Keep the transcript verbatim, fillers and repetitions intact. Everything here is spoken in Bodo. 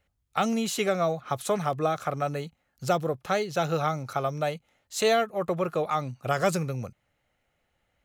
आंनि सिगाङाव हाबसन-हाब्ला खारनानै जाब्रबथाय जाहोहां खालामनाय शेयार्ड अट'फोरखौ आं रागा जोंदोंमोन!